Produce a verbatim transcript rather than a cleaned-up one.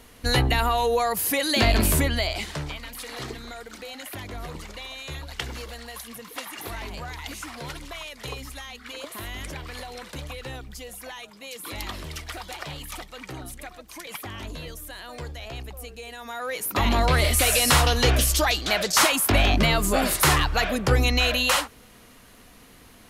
Let the whole world feel it. Let them feel it. And I'm chillin' the murder business. I can hold you down like I'm giving lessons in physics. Right, right. If you want a bad bitch like this, huh? Drop it low and pick it up just like this. Yeah. Cup of Ace, cup of Goose, cup of Chris. I heal something worth a half a ticket on my wrist. On my wrist. Taking all the liquor straight, never chase that. Never. Rooftop like we bringing eighty-eight.